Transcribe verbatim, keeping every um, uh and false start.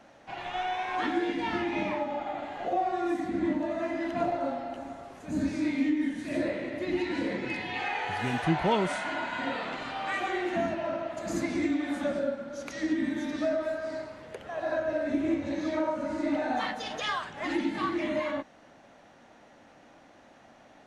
He's getting too close.